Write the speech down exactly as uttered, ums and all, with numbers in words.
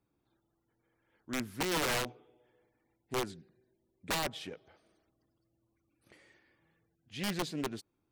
reveal his godship. Jesus and the disciples